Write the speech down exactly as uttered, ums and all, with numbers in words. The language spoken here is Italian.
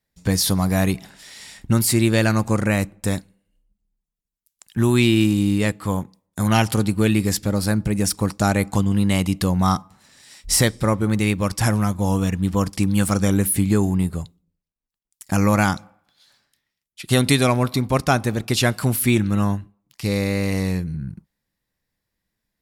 spesso magari non si rivelano corrette. Lui, ecco, è un altro di quelli che spero sempre di ascoltare con un inedito, ma se proprio mi devi portare una cover, mi porti Mio fratello e figlio unico. Allora, che è un titolo molto importante perché c'è anche un film, no? Che